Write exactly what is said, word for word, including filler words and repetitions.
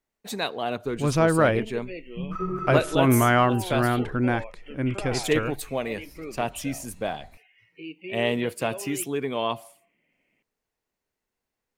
Mention that lineup though. Just was I right? Second, Jim. I Let, flung my arms around her neck and kissed it's her. April twentieth. Tatis is back, and you have Tatis leading off.